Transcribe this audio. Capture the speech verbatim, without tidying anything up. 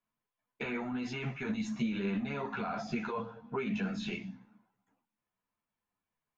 È un esempio di stile neoclassico Regency.